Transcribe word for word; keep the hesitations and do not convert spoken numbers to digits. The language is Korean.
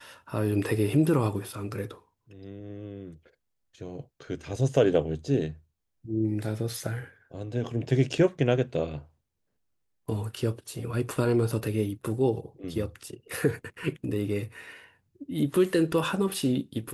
아, 요즘 되게 힘들어하고 있어, 안 그래도. 음, 저 그 다섯 살이라고 했지? 음, 다섯 살. 아, 근데 그럼 되게 귀엽긴 하겠다. 어, 귀엽지. 와이프 닮면서 되게 이쁘고 음. 귀엽지. 근데 이게 이쁠 땐 또 한없이 이쁘